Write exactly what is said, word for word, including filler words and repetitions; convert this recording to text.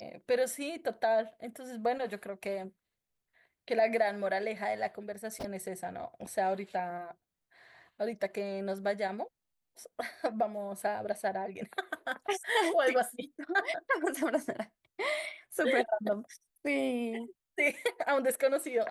Eh, pero sí, total. Entonces, bueno, yo creo que, que la gran moraleja de la conversación es esa, ¿no? O sea, ahorita, ahorita que nos vayamos, vamos a abrazar a alguien o algo Sí, así. vamos a abrazar. Súper random. Sí, Sí, a un desconocido.